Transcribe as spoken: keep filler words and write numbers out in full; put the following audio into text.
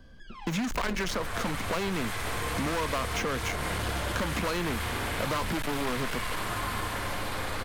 If you find yourself complaining more about church, complaining about people who are hypocrites,